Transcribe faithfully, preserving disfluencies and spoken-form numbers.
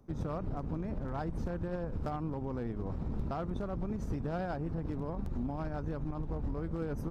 পিছত আপুনি ৰাইট সাইডে টাৰ্ন ল'ব লাগিব। তাৰ পিছত আপুনি সিধাই আহি থাকিব। মই আজি আপোনালোকক লৈ গৈ আছো